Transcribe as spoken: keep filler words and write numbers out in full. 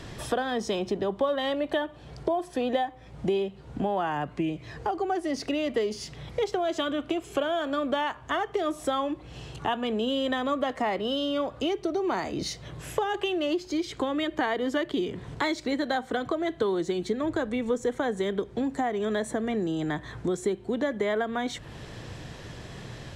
Frangente deu polêmica com filha de Moab. Algumas inscritas estão achando que Fran não dá atenção à menina, não dá carinho e tudo mais. Foquem nestes comentários aqui. A inscrita da Fran comentou: gente, nunca vi você fazendo um carinho nessa menina. Você cuida dela, mas